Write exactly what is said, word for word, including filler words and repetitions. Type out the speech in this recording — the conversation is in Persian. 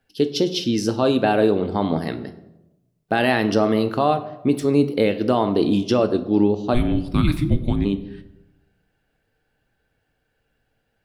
که چه چیزهایی برای اونها مهمه. برای انجام این کار میتونید اقدام به ایجاد گروه‌های مختلفی بکنید